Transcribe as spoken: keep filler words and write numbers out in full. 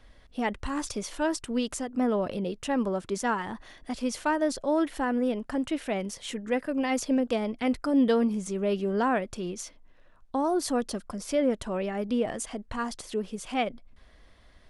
He had passed his first weeks at Mellor in a tremble of desire that his father's old family and country friends should recognize him again and condone his irregularities. All sorts of conciliatory ideas had passed through his head.